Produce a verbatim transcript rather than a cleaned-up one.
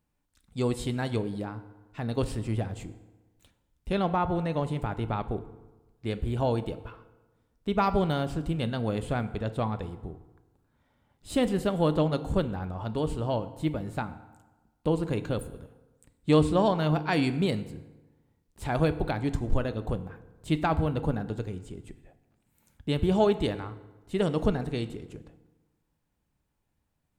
友情啊、友谊啊还能够持续下去。天龙八部内功心法第八部，脸皮厚一点吧。第八部呢是听点认为算比较重要的一部。现实生活中的困难哦，很多时候基本上都是可以克服的。有时候呢会碍于面子，才会不敢去突破那个困难。其实大部分的困难都是可以解决的。脸皮厚一点啊，其实很多困难是可以解决的。